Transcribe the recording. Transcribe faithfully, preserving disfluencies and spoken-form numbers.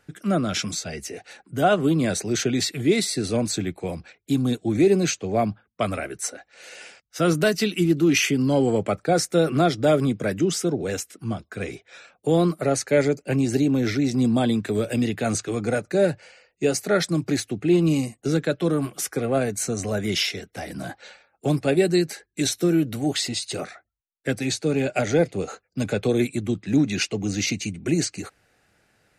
на нашем сайте. Да, вы не ослышались, весь сезон целиком, и мы уверены, что вам понравится. Создатель и ведущий нового подкаста – наш давний продюсер Уэст Маккрей. Он расскажет о незримой жизни маленького американского городка и о страшном преступлении, за которым скрывается зловещая тайна. Он поведает историю двух сестер. Это история о жертвах, на которые идут люди, чтобы защитить близких,